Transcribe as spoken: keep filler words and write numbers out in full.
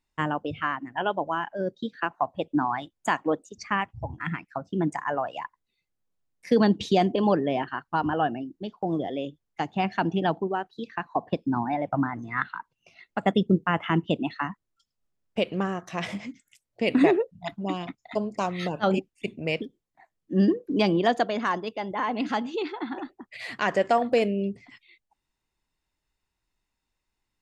เราไปทานนะแล้วเราบอกว่าเออพี่คะขอเผ็ดน้อยจากรสที่ชาติของอาหารเขาที่มันจะอร่อยอ่ะคือมันเพี้ยนไปหมดเลยอะค่ะความอร่อยมันไม่คงเหลือเลยกับแค่คำที่เราพูดว่าพี่คะขอเผ็ดน้อยอะไรประมาณนี้ค่ะปกติคุณปาทานเผ็ดไหมคะเผ็ดมากค่ะเผ็ดแบบมากต้มตำแบบสิบเม็ดอืมอย่างนี้เราจะไปทานด้วยกันได้ไหมคะเนี่ยอาจจะต้องเป็น